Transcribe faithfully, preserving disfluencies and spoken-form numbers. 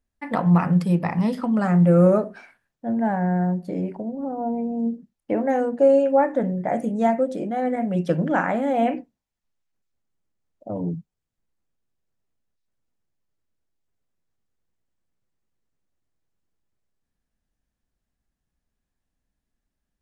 tác động mạnh thì bạn ấy không làm được, nên là chị cũng hơi kiểu như cái quá trình cải thiện da của chị nó đang bị chững lại á em. Ừ.